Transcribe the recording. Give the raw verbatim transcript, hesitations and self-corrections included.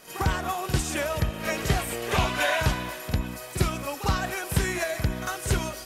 Right on the shelf and just go there to the Y M C A. I'm sure